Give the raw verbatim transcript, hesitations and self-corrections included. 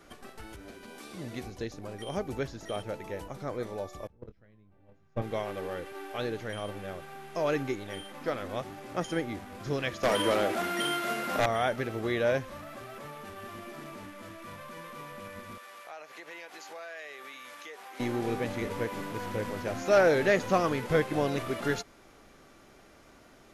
Get this decent money. I hope we best this guy throughout the game. I can't believe I lost. I put a training. Some guy on the road. I need to train harder from now on. Oh, I didn't get your name. Jono, huh? Nice to meet you. Until next time, Jono. Alright, bit of a weirdo. Alright, if we keep heading up this way, we get. You will eventually get the Pokemon, this Pokemon's house. So, next time in Pokemon Liquid Crystal.